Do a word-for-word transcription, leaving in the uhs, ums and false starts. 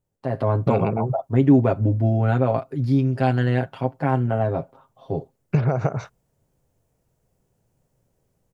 แต่ตะวันตอืกอะเราแบบม ไม่ดูแบบบูบูนะแบบว่ายิงกันอะไรอะท็อปกันอะไรแบบโห